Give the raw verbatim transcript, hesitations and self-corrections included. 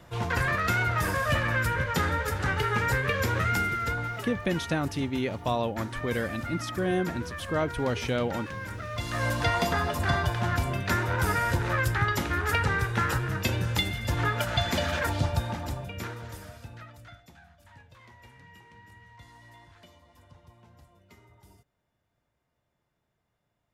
Give Finchtown T V a follow on Twitter and Instagram, and subscribe to our show on